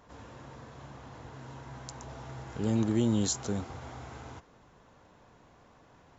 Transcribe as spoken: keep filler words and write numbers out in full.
лингвинисты